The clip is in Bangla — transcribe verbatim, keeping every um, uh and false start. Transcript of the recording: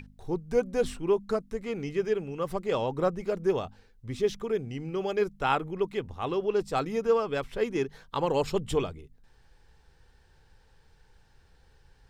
খদ্দেরদের সুরক্ষার থেকে নিজেদের মুনাফাকে অগ্রাধিকার দেওয়া, বিশেষ করে নিম্নমানের তারগুলোকে ভালো বলে চালিয়ে দেওয়া ব্যবসায়ীদের আমার অসহ্য লাগে।